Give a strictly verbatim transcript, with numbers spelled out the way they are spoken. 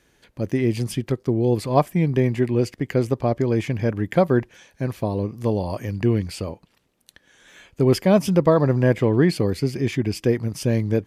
But the agency took the wolves off the endangered list because the population had recovered and followed the law in doing so. The Wisconsin Department of Natural Resources issued a statement saying that